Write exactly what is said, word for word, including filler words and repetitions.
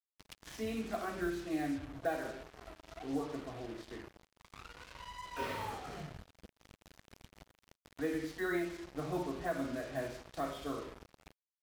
seem to understand better the work of the Holy Spirit. They've experienced the hope of heaven that has touched earth.